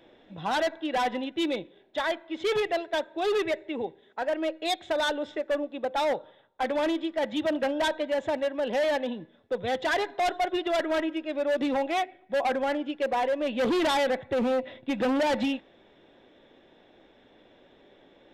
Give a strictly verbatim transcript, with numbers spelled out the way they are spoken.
भारत की राजनीति में चाहे किसी भी दल का कोई भी व्यक्ति हो, अगर मैं एक सवाल उससे करूं कि बताओ आडवाणी जी का जीवन गंगा के जैसा निर्मल है या नहीं, तो वैचारिक तौर पर भी जो आडवाणी जी के विरोधी होंगे वो आडवाणी जी के बारे में यही राय रखते हैं कि गंगा जी